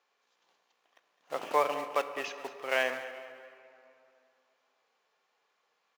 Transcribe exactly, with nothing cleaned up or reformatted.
Оформи подписку Prime.